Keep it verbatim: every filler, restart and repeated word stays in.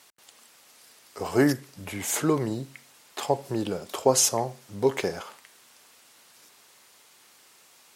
Rue du Flomy, trente mille trois cents Beaucaire